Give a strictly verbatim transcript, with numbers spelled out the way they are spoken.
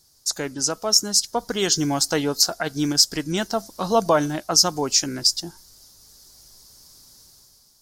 Кибернетическая безопасность по-прежнему остается одним из предметов глобальной озабоченности.